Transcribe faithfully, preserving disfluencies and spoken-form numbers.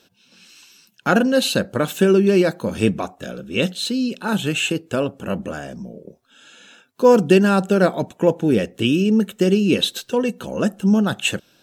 Arne se profiluje jako hybatel věcí a řešitel problémů. Koordinátora obklopuje tým, který jest toliko letmo načr.